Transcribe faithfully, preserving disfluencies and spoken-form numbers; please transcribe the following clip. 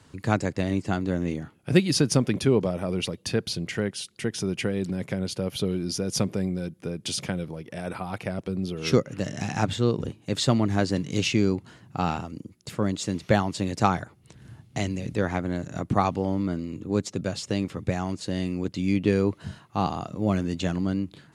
You can contact any time during the year. I think you said something, too, about how there's like tips and tricks, tricks of the trade and that kind of stuff. So is that something that, that just kind of like ad hoc happens? Or Sure, that, absolutely. If someone has an issue, um, for instance, balancing a tire, and they're, they're having a, a problem, and what's the best thing for balancing? What do you do? Uh, one of the gentlemen